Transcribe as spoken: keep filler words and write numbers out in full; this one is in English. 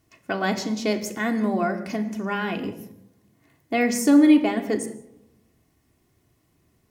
relationships, and more can thrive. There are so many benefits